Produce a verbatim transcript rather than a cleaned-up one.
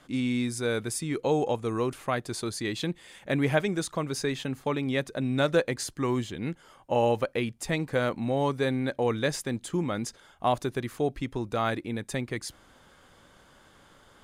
is uh, the C E O of the Road Freight Association, and we're having this conversation following yet another explosion of a tanker more than or less than two months after thirty-four people died in a tanker explosion.